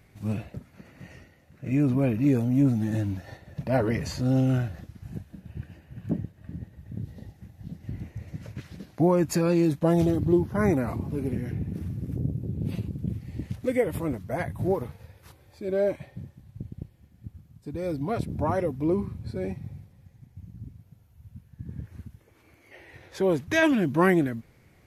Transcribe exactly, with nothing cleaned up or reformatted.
But it is what it is. I'm using it in direct sun. Boy, I tell you, it's bringing that blue paint out. Look at it. Look at it from the back quarter. See that? So there's much brighter blue. See? So it's definitely bringing the